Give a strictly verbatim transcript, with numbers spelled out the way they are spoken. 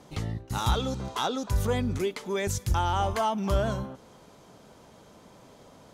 අලුත් අලුත් friend request ආවම